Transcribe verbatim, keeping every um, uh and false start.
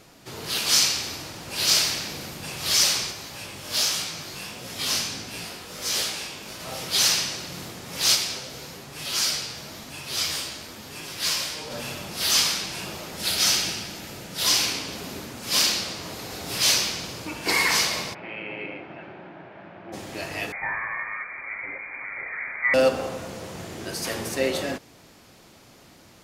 The sensation